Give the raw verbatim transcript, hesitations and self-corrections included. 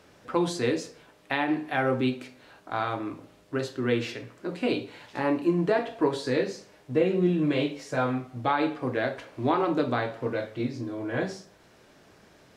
process anaerobic um, respiration. Okay, and in that process they will make some byproduct. One of the byproduct is known as